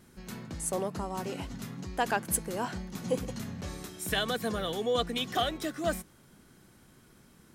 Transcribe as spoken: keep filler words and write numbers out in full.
その代わり高くつくよ。さまざまな思惑に観客は